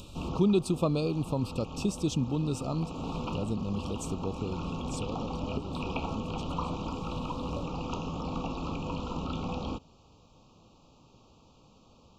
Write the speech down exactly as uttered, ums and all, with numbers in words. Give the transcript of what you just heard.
Kunde zu vermelden vom Statistischen Bundesamt. Da sind nämlich letzte Woche die Zäuberpreise für